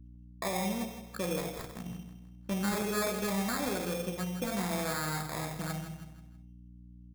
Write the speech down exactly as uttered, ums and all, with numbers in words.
eh, collection. Se non rivolge mai la destinazione era eh,